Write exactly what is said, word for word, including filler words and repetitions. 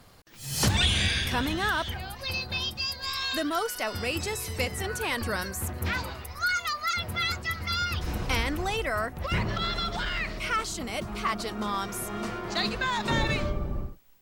Coming up, the most outrageous fits and tantrums. And later, passionate pageant moms. Shake it back, baby!